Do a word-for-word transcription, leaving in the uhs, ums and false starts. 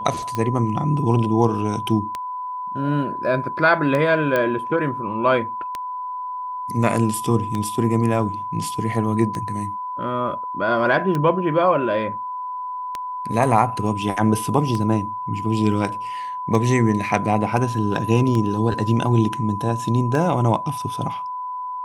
وقفت تقريبا من عند وورلد وور اتنين. امم انت بتلعب اللي هي ال- الستوري في الاونلاين؟ لا، الستوري الستوري جميلة أوي، الستوري حلوة جدا كمان. آه ما ما لعبتش بابجي بقى ولا ايه؟ لا، لعبت بابجي يا عم، بس بابجي زمان مش بابجي دلوقتي. بابجي من- بعد حدث الأغاني اللي هو القديم أوي اللي كان من ثلاث سنين ده، وأنا وقفته بصراحة.